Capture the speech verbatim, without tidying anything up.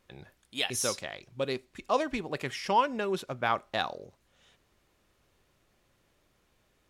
yes. it's okay. But if other people, like if Sean knows about Elle,